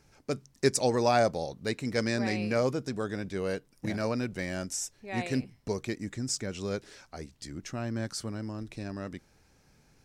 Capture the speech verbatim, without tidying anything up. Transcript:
But it's all reliable. They can come in. Right. They know that they were going to do it. We yeah. know in advance. Right. You can book it. You can schedule it. I do Trimix when I'm on camera.